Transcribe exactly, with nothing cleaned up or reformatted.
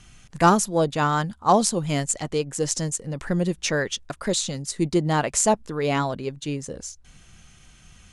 The Gospel of John also hints at the existence in the primitive church of Christians who did not accept the reality of Jesus.